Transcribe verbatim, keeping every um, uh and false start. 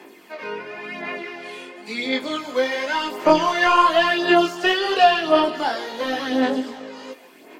Even when I fall, your hand, you still there on my hand.